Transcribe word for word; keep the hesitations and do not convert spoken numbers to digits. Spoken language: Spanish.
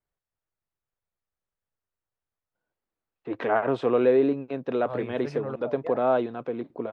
Sí, claro, Solo Leveling entre la Ay, primera y ese yo no lo segunda sabía. temporada hay una película.